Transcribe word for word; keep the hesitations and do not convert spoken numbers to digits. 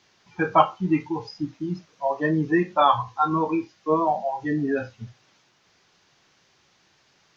Il fait partie des courses cyclistes organisées par Amaury Sport Organisation.